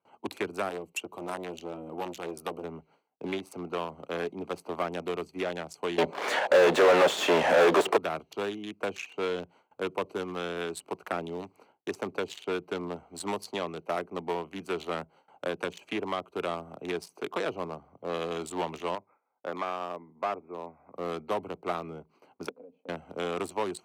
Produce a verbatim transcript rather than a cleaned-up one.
utwierdzają w przekonaniu, że Łomża jest dobrym miejscem do inwestowania, do rozwijania swojej działalności gospodarczej i też po tym spotkaniu jestem też tym wzmocniony, tak, no bo widzę, że też firma, która jest kojarzona z Łomżą, ma bardzo dobre plany w zakresie rozwoju